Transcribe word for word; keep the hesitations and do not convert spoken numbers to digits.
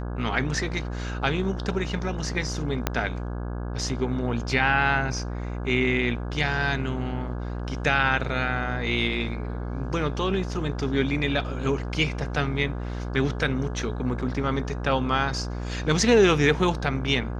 No, hay música que... A mí me gusta, por ejemplo, la música instrumental. Así como el jazz, el piano, guitarra, eh, bueno, todos los instrumentos, violines, la- las orquestas también me gustan mucho. Como que últimamente he estado más... La música de los videojuegos también.